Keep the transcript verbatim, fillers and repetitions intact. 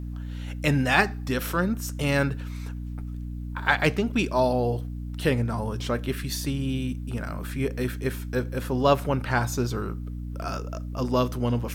And that difference, and I, I think we all can acknowledge, like, if you see, you know, if you if if if, if a loved one passes, or uh, a loved one of a